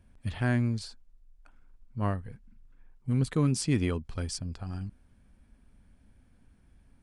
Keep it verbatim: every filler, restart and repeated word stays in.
It hangs... Margaret, we must go and see the old place sometime.